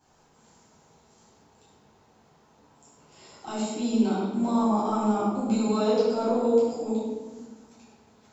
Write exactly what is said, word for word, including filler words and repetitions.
афина мама она убивает коробку